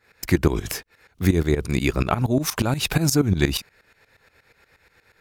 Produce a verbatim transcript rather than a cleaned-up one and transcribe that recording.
Geduld. Wir werden Ihren Anruf gleich persönlich